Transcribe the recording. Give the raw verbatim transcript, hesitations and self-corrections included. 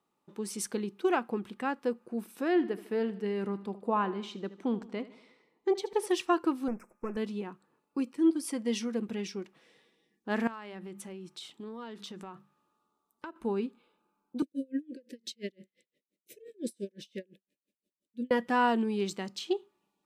pus iscălitura complicată cu fel de fel de rotocoale și de puncte, începe să-și facă vânt cu pălăria, uitându-se de jur împrejur. Rai aveți aici, nu altceva. Apoi, după o lungă tăcere, frumos orășel, dumneata nu ești de aici?